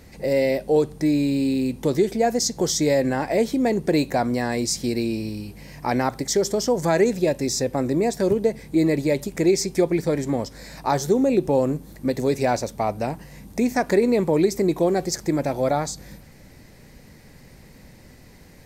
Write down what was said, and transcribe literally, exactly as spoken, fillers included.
ε, ότι το δύο χιλιάδες είκοσι ένα έχει μεν πρίκα μια ισχυρή ανάπτυξη, ωστόσο βαρύδια της πανδημίας θεωρούνται η ενεργειακή κρίση και ο πληθωρισμός. Ας δούμε λοιπόν, με τη βοήθειά σας πάντα, τι θα κρίνει εμπολή στην εικόνα της κτηματαγοράς